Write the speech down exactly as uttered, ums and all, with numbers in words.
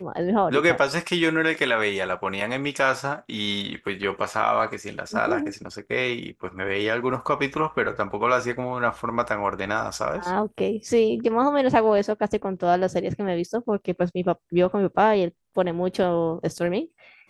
Es mi Lo que favorita. pasa es que yo no era el que la veía, la ponían en mi casa y pues yo pasaba que si en la sala, que Ujú. si no sé qué, y pues me veía algunos capítulos, pero tampoco lo hacía como de una forma tan ordenada, ¿sabes? Ah, ok. Sí, yo más o menos hago eso casi con todas las series que me he visto porque pues mi papá, vivo con mi papá y él pone mucho streaming.